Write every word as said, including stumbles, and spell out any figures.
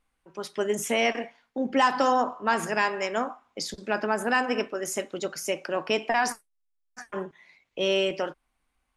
pues pueden ser un plato más grande, ¿no? Es un plato más grande que puede ser, pues yo qué sé, croquetas, eh, tortillas